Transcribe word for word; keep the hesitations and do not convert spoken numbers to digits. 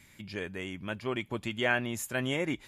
dei maggiori quotidiani stranieri.